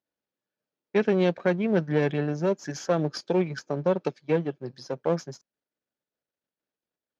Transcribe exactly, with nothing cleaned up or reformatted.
Это необходимо для реализации самых строгих стандартов ядерной безопасности.